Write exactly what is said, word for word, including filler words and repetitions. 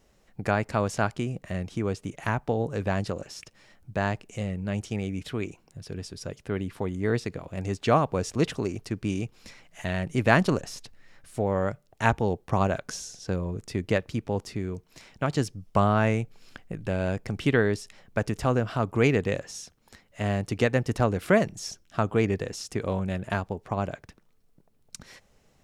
Guy Kawasaki, and he was the Apple evangelist back in nineteen eighty-three. So this was like thirty, forty years ago. And his job was literally to be an evangelist for Apple products. So to get people to not just buy the computers, but to tell them how great it is, and to get them to tell their friends how great it is to own an Apple product.